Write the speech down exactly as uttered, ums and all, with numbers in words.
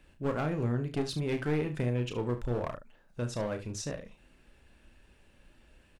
What I learned gives me a great advantage over pole art. That's all I can say.